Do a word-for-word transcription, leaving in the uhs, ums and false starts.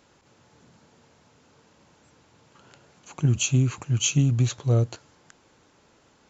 включи включи бесплат